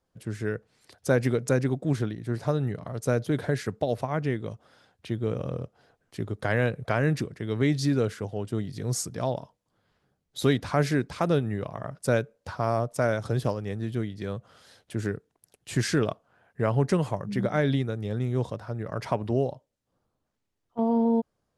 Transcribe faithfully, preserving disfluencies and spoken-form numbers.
就是在这个在这个故事里，就是他的女儿在最开始爆发这个这个这个感染感染者这个危机的时候就已经死掉了，所以他是他的女儿在他在很小的年纪就已经就是去世了，然后正好这个艾丽呢年龄又和他女儿差不多。哦，